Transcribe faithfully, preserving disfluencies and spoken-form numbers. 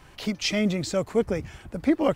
keep changing so quickly that people are